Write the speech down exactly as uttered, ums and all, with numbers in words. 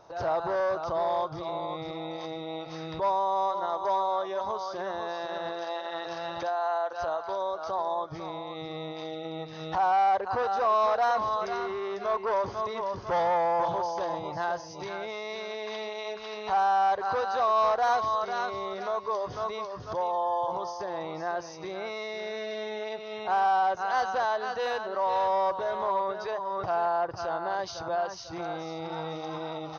تب و تابیم با نوای حسین، در تب و تابیم هر کجا رفتیم و گفتیم با حسین هستیم، هر کجا رفتیم و گفتیم با حسین هستیم. از ازل دل را به موج پرچمش بستیم.